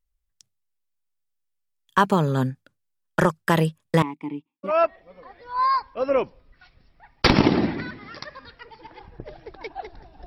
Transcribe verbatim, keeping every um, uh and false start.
Apollon, rokkari, lääkäri. اضرب اضرب